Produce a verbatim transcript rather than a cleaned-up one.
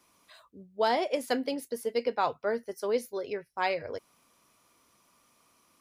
What is something specific about birth that's always lit your fire? Like